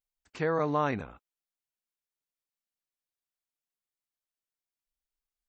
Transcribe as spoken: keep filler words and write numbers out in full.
Carolina.